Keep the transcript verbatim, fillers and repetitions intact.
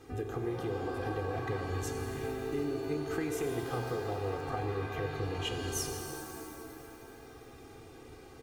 the curriculum of endoecho is in increasing the comfort level of primary care clinicians.